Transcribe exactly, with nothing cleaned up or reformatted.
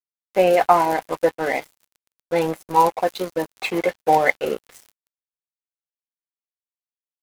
They are oviparous, laying small clutches of two to four eggs.